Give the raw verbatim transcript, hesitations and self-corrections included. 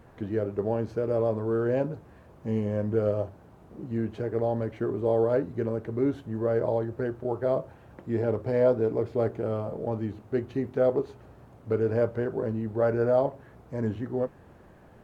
because you had a Des Moines set out on the rear end, and uh, you check it all, make sure it was all right. You get on the caboose and you write all your paperwork out. You had a pad that looks like uh, one of these big cheap tablets, but it had paper, and you write it out. And as you go up,